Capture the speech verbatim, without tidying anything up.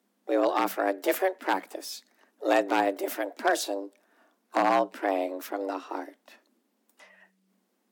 we will offer a different practice led by a different person, all praying from the heart.